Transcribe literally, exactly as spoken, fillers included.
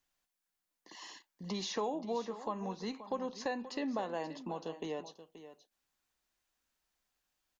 Die Show wurde von Musikproduzent Timbaland moderiert.